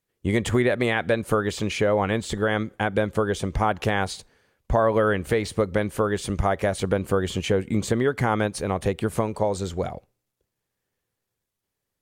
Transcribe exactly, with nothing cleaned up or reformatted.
You can tweet at me at Ben Ferguson Show, on Instagram at Ben Ferguson Podcast, Parler and Facebook, Ben Ferguson Podcast or Ben Ferguson Show. You can send me your comments, and I'll take your phone calls as well.